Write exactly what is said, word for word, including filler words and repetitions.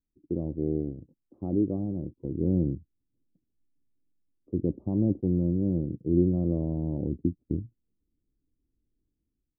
이라고 다리가 하나 있거든. 그게 밤에 보면은 우리나라 어디지?